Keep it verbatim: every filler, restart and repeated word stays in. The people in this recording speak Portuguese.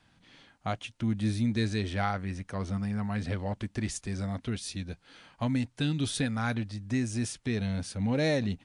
atitudes indesejáveis e causando ainda mais revolta e tristeza na torcida, aumentando o cenário de desesperança. Morelli,